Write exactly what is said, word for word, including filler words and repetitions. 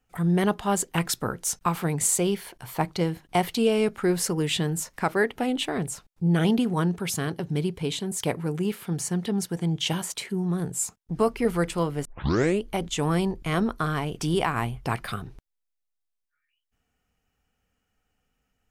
are menopause experts offering safe, effective, F D A-approved solutions covered by insurance. ninety-one percent of Midi patients get relief from symptoms within just two months. Book your virtual visit at join midi dot com.